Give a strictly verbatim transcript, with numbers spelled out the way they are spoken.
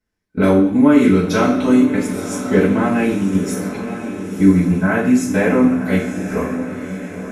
La unuaj loĝantoj estis germanaj ministoj, kiuj minadis feron kaj kupron.